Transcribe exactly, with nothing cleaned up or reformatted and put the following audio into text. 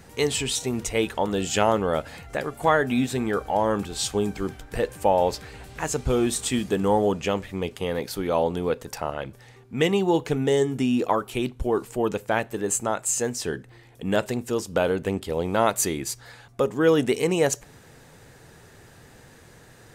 interesting take on the genre that required using your arm to swing through pitfalls as opposed to the normal jumping mechanics we all knew at the time. Many will commend the arcade port for the fact that it's not censored, and nothing feels better than killing Nazis. But really, the N E S